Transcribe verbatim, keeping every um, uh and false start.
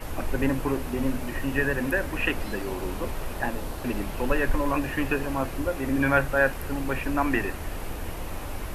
Aslında benim benim düşüncelerim de bu şekilde yoğruldu. Yani sola yakın olan düşüncelerim aslında benim üniversite hayatımın başından beri